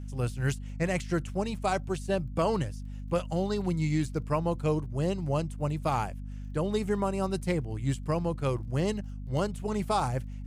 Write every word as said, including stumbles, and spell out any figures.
listeners an extra twenty-five percent bonus, but only when you use the promo code W I N one twenty-five. Don't leave your money on the table. Use promo code W I N one twenty-five